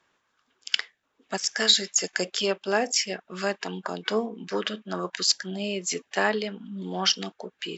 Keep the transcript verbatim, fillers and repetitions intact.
подскажите, какие платья в этом году будут на выпускные детали можно купить